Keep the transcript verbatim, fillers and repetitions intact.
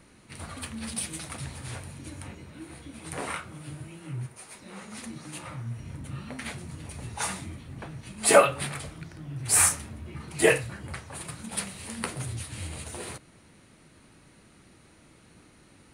Chill it. Psst. Get.